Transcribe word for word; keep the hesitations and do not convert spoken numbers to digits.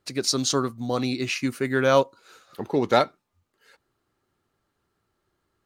to get some sort of money issue figured out. I'm cool with that.